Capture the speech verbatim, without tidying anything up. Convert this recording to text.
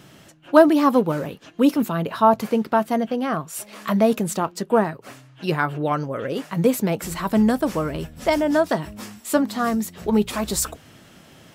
When we have a worry, we can find it hard to think about anything else, and they can start to grow. You have one worry, and this makes us have another worry, then another. Sometimes when we try to squash